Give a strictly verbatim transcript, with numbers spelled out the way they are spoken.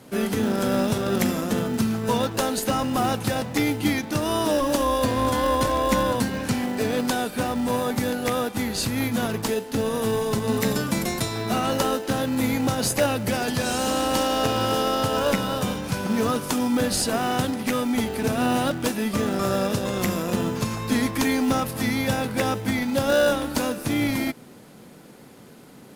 Όταν στα μάτια την κοιτώ, ένα χαμόγελο της είναι αρκετό. Αλλά όταν είμαστε αγκαλιά, νιώθουμε σαν δυο μικρά παιδιά. Τι κρίμα αυτή η αγάπη να χαθεί.